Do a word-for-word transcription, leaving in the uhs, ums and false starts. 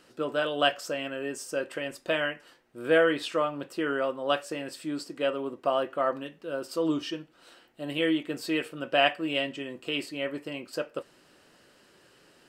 built out of Lexan. It is uh, transparent, very strong material, and the Lexan is fused together with a polycarbonate uh, solution. And here you can see it from the back of the engine, encasing everything except the